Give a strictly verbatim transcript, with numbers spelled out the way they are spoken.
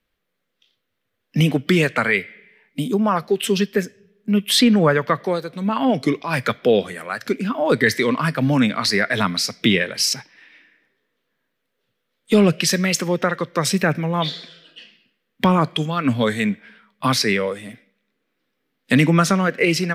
niin kuin Pietari, niin Jumala kutsuu sitten nyt sinua, joka koet, että no mä oon kyllä aika pohjalla. Että kyllä ihan oikeasti on aika moni asia elämässä pielessä. Jollekin se meistä voi tarkoittaa sitä, että me ollaan palattu vanhoihin asioihin. Ja niin kuin mä sanoin, että ei siinä